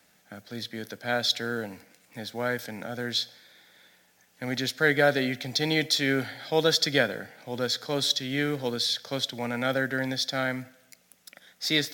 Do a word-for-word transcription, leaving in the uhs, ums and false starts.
Uh, please be with the pastor and his wife and others. And we just pray, God, that you continue to hold us together, hold us close to you, hold us close to one another during this time. See us